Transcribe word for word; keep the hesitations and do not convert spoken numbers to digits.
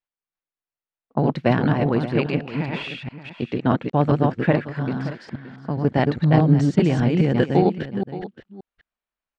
Old Werner always paid in cash. He did not bother with credit cards, or with that modern silly idea that all